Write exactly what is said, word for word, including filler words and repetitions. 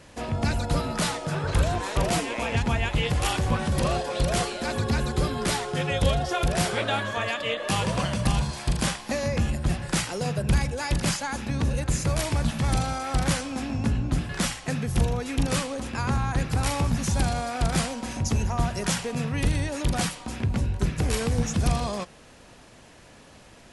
I do, it's so much fun. And before you know it, I come the sun. Sweetheart, it's been real, but the thrill is gone.